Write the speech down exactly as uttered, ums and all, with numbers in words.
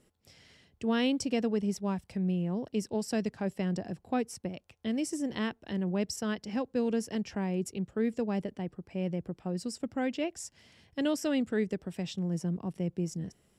Dwayne, together with his wife Camille, is also the co-founder of QuoteSpec, and this is an app and a website to help builders and trades improve the way that they prepare their proposals for projects and also improve the professionalism of their business.